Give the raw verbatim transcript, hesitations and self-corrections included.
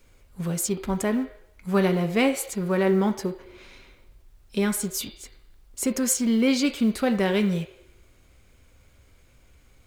Voici le pantalon, voilà la veste, voilà le manteau, et ainsi de suite. C'est aussi léger qu'une toile d'araignée.